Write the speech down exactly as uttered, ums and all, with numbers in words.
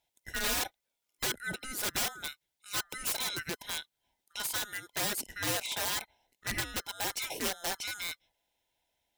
خیال اور اردو زبان میں یہ دوسری لغت ہے جسے ممتاز ہوئے شاعر محمد ناجی خان ناجی نے